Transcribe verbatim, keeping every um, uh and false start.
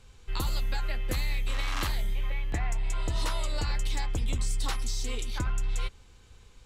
All about that bag, it ain't nothing. Whole lot capping, you just talking shit.